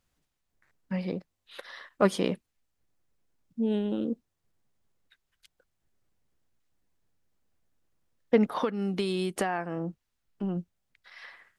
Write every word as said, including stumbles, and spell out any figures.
โอเคโอเคอืมเป็นคนดีจังอืม